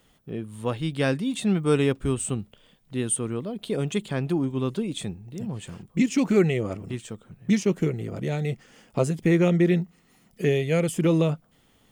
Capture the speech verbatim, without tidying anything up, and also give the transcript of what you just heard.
e, vahiy geldiği için mi böyle yapıyorsun diye soruyorlar ki önce kendi uyguladığı için, değil mi hocam? Birçok örneği var bunun. Birçok örneği. Birçok örneği var. Yani Hazreti Peygamber'in e, ya Resulallah